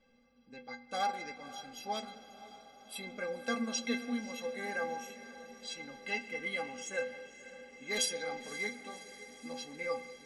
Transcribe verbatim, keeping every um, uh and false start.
de pactar y de consensuar, sin preguntarnos qué fuimos o qué éramos, sino qué queríamos ser. Y ese gran proyecto nos unió.